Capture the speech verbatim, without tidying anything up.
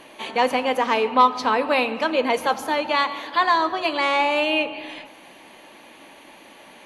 有請嘅就係莫彩榮，今年係十歲嘅 ，Hello， 歡迎你。